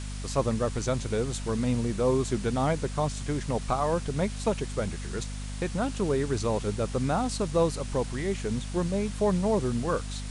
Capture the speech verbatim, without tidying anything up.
The Southern representatives were mainly those who denied the constitutional power to make such expenditures. It naturally resulted that the mass of those appropriations were made for Northern works.